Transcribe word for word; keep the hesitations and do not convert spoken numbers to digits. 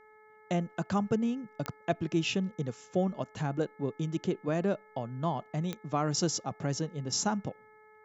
An accompanying application in the phone or tablet will indicate whether or not any viruses are present in the sample.